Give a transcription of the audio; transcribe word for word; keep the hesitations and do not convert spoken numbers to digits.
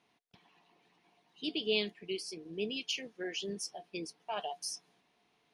He began producing miniature versions of his products.